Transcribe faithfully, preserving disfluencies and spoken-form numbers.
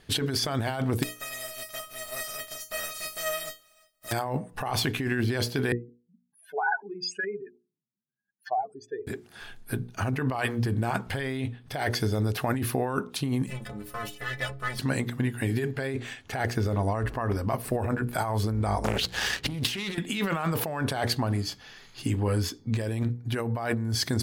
his son had with the... Now, prosecutors yesterday flatly stated, flatly stated that Hunter Biden did not pay taxes on the twenty fourteen income. The first year he got Burisma income in Ukraine. He didn't pay taxes on a large part of that, about four hundred thousand dollars. He cheated even on the foreign tax monies he was getting. Joe Biden's